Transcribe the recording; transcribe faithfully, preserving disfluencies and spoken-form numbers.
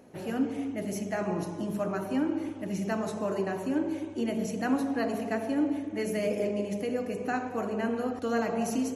Necesitamos información, necesitamos coordinación y necesitamos planificación desde el Ministerio que está coordinando toda la crisis.